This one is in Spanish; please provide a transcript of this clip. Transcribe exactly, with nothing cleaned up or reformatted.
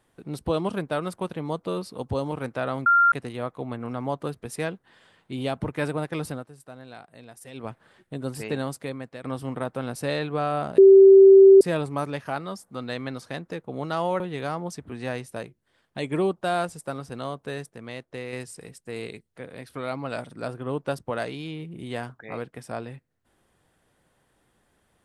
nos podemos rentar unas cuatrimotos o podemos rentar a un que te lleva como en una moto especial y ya porque haz de cuenta que los cenotes están en la, en la selva, entonces Sí. tenemos que meternos un rato en la selva, a los más lejanos, donde hay menos gente, como una hora llegamos y pues ya ahí está. Hay, hay grutas, están los cenotes, te metes, este, que- exploramos las, las grutas por ahí y ya, a Ok. ver qué sale.